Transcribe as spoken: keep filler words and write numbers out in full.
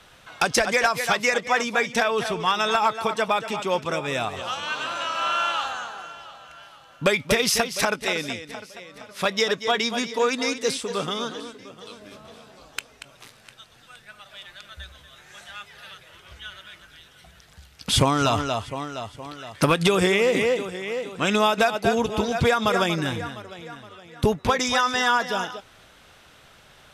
अच्छा जेड़ा फजर पढ़ी बैठा है वो सुभान अल्लाह आखो च बाकी चुप रवे बैठे सत्तर ते नहीं फजर पढ़ी भी कोई नहीं ते सुबहान सुन ला तवज्जो है मैनू आदा कूड़ तू पिया मरवाइना तू पढ़ी आवे आ जा